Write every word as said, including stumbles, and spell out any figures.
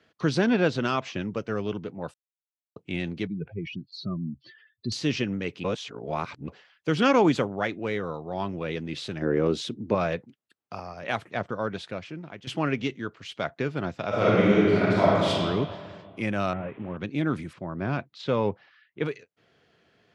presented as an option, but they're a little bit more in giving the patient some decision making. There's not always a right way or a wrong way in these scenarios, but uh, after after our discussion, I just wanted to get your perspective, and I thought, I thought we would kind of talk this through in a more of an interview format. So, if